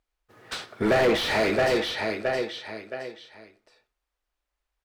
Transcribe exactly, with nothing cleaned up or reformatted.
Wijsheid, wijsheid, wijsheid, wijsheid.